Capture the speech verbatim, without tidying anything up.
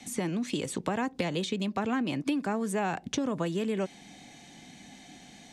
să nu fie supărat pe aleșii din Parlament din cauza ciorovăielilor.